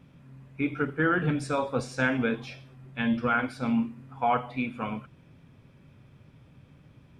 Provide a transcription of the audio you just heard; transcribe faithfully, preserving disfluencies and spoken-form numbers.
He prepared himself a sandwich and drank some hot tea from